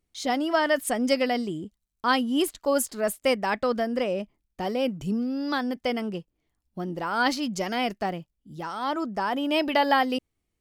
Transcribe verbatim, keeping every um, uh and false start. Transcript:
ಶನಿವಾರದ್ ಸಂಜೆಗಳಲ್ಲಿ ಆ East coast ರಸ್ತೆ ದಾಟೋದಂದ್ರೆ ತಲೆ ಧಿಮ್ ಅನ್ನತ್ತೆ ನಂಗೆ. ಒಂದ್ರಾಶಿ ಜನ ಇರ್ತಾರೆ, ಯಾರೂ ದಾರಿನೇ ಬಿಡಲ್ಲ ಅಲ್ಲಿ.